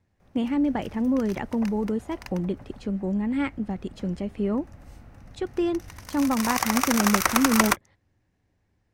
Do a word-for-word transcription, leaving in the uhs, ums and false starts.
Ngày hai mươi bảy tháng mười đã công bố đối sách ổn định thị trường vốn ngắn hạn và thị trường trái phiếu. Trước tiên, trong vòng ba tháng từ ngày một tháng mười một,